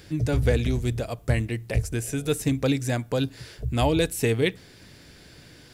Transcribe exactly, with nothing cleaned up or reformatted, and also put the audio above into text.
the value with the appended text. This is the simple example. Now let's save it.